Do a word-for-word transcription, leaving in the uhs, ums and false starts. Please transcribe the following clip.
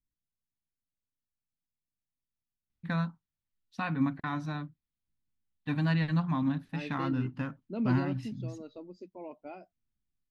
Aquela, sabe, uma casa de alvenaria normal, não é Ah, fechada, entendi. até Não, mas lá ela em cima, funciona, assim. é só você colocar.